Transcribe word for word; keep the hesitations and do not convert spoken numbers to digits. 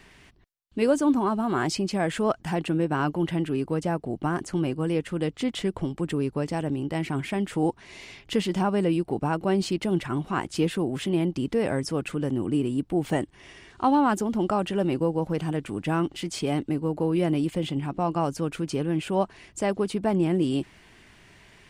美国总统奥巴马星期二说，他准备把共产主义国家古巴从美国列出的支持恐怖主义国家的名单上删除，这是他为了与古巴关系正常化、结束五十年敌对而做出的努力的一部分。奥巴马总统告知了美国国会他的主张。之前，美国国务院的一份审查报告作出结论说，在过去半年里，